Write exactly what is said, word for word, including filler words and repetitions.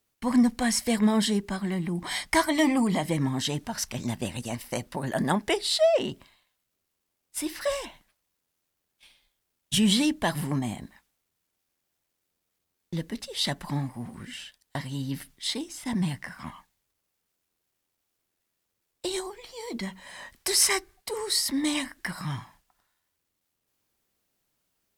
pour ne pas se faire manger par le loup, car le loup l'avait mangée parce qu'elle n'avait rien fait pour l'en empêcher. C'est vrai. Jugez par vous-même. Le petit chaperon rouge arrive chez sa mère grand. Et au lieu de, de sa douce mère grand,